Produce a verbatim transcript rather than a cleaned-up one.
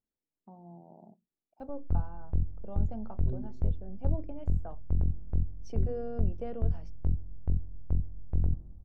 어, 해볼까 그런 생각도 음, 사실은 해보긴 했어. 지금 이대로 다시